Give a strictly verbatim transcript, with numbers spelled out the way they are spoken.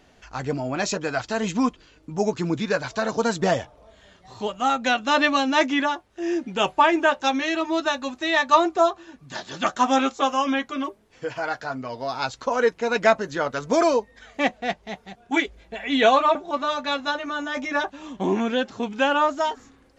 اگه مامانه شب در دفترش بود بگو که مدیر در دفتر خودش بیایه. خدا گردن من نگیره. در پنج دقیقه میرم و در گفته یگان تا در دو دقیقه برات صدا میکنم. رقند آقا از کارت کرده گپت زیاد است. برو. وی یارم خدا گردن من نگیره. عمرت خوب دراز است.